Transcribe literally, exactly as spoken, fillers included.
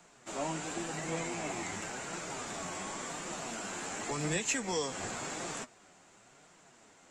O ne ki bu?